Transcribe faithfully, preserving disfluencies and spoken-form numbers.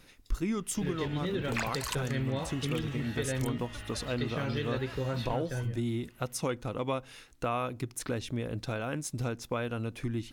Prio zugenommen hat und der Marktteilnehmer bzw. die Investoren doch das eine oder andere Bauchweh erzeugt hat. Aber da gibt es gleich mehr in Teil eins. In Teil zwei dann natürlich